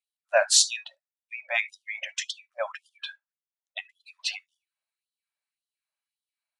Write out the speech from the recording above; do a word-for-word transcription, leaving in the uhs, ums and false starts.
that student, we beg the reader to keep note of it, and we continue.